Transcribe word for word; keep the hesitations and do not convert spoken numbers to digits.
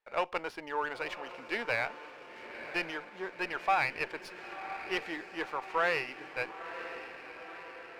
openness in your organization where you can do that, then you're, you're then you're fine. If it's if you if you're afraid that